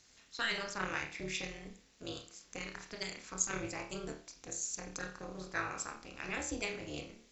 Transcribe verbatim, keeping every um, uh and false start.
So I know some of my tuition mates then after that for some reason I think the the centre closed down or something I never see them again